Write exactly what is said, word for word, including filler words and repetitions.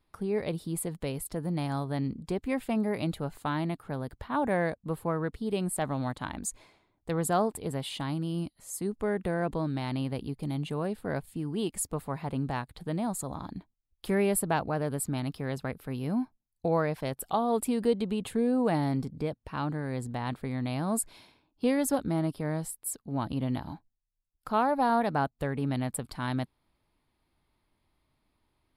clear adhesive base to the nail, then dip your finger into a fine acrylic powder before repeating several more times. The result is a shiny, super durable mani that you can enjoy for a few weeks before heading back to the nail salon. Curious about whether this manicure is right for you? Or if it's all too good to be true and dip powder is bad for your nails? Here's what manicurists want you to know. Carve out about thirty minutes of time at